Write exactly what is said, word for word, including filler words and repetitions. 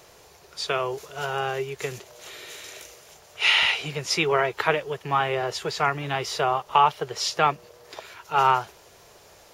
So uh, you can you can see where I cut it with my uh, Swiss Army knife saw off of the stump. Uh,